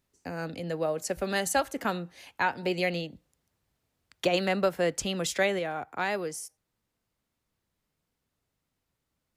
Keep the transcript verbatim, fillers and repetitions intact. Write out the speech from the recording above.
um, in the world. So for myself to come out and be the only gay member for Team Australia, I was